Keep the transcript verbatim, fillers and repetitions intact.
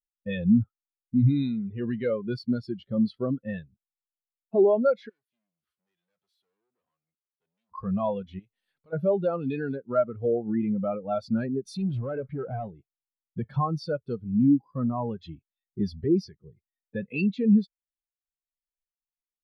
N. Mm-hmm, here we go. This message comes from N. Hello, I'm not sure if you made an episode on chronology, but I fell down an internet rabbit hole reading about it last night, and it seems right up your alley. The concept of new chronology is basically that ancient history